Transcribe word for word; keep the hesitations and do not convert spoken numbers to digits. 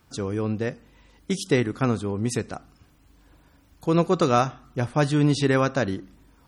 女を呼んで生きている彼女を見せた。このことがヤッファ中に知れ渡り、